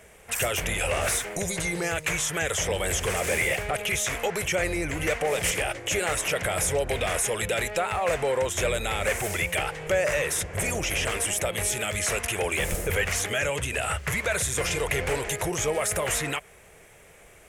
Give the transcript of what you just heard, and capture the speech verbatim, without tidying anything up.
Každý hlas. Uvidíme, aký smer Slovensko naberie. A či si obyčajní ľudia polepšia. Či nás čaká sloboda a solidarita, alebo rozdelená republika. pé es. Využi šancu staviť si na výsledky volieb. Veď sme rodina. Vyber si zo širokej ponuky kurzov a stav si na